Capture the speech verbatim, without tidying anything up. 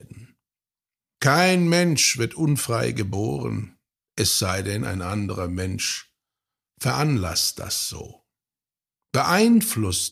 Kein Mensch wird unfrei geboren, es sei denn ein anderer Mensch veranlasst das so. Beeinflusst